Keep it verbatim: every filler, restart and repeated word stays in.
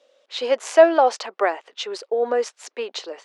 She had so lost her breath that she was almost speechless.